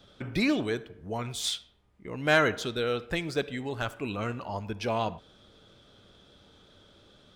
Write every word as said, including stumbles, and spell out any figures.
to deal with once you're married. So there are things that you will have to learn on the job.